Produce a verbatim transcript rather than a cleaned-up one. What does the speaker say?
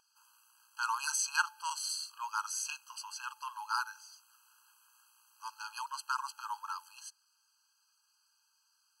pero había ciertos lugarcitos o ciertos lugares donde había unos perros pero bravísimos.